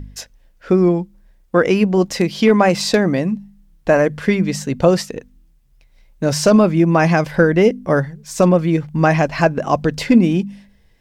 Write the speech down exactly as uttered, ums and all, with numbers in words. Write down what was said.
who were able to hear my sermon that I previously posted. Now, some of you might have heard it, or some of you might have had the opportunity